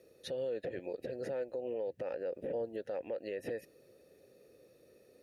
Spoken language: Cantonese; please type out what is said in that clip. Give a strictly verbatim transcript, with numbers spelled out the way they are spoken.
想去屯門青山公路達仁坊要搭乜嘢車？